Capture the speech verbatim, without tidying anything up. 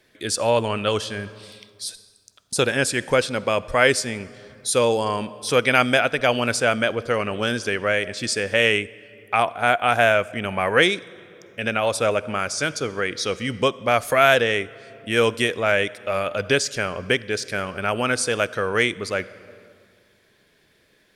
It's all on Notion. So to answer your question about pricing, so um, so again, I met. I think I want to say I met with her on a Wednesday, right? And she said, "Hey, I, I have you know my rate, and then I also have like my incentive rate. So if you book by Friday, you'll get like uh, a discount, a big discount." And I want to say like her rate was like